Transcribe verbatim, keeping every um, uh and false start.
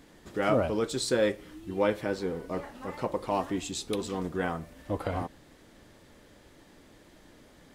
grab. Right. But let's just say your wife has a, a, a cup of coffee, she spills it on the ground. Okay. Um,